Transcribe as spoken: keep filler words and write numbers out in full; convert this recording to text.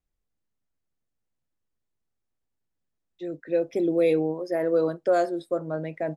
Yo creo que el huevo, o sea, el huevo en todas sus formas me encanta.